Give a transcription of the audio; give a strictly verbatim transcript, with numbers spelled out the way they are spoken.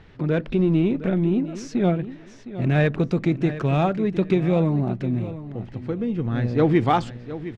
Quando eu era pequenininho, pra mim, nossa senhora. E na época eu toquei teclado e toquei violão lá também. Pô, então foi bem demais. É, e ao vivaço.